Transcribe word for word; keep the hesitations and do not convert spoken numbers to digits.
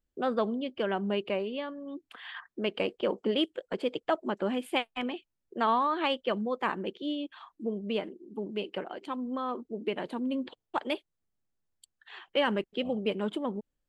Nó giống như kiểu là mấy cái um, mấy cái kiểu clip ở trên TikTok mà tôi hay xem ấy. Nó hay kiểu mô tả mấy cái vùng biển vùng biển kiểu là ở trong ờ, vùng biển ở trong Ninh Thuận ấy. Đây là mấy cái Ờ. vùng biển nói chung là vùng